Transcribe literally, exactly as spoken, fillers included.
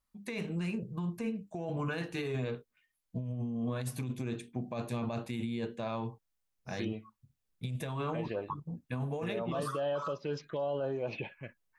Não tem, nem, não tem como, né, ter uma estrutura tipo para ter uma bateria e tal. Aí, Sim, então é um, mas já, é um bom já é uma negócio. ideia para sua escola aí, ó.